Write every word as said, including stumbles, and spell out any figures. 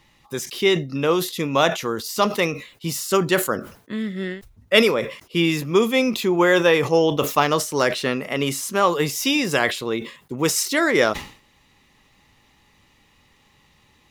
this kid knows too much or something. He's so different. Mm-hmm. Anyway, he's moving to where they hold the final selection, and he smells, he sees actually the wisteria.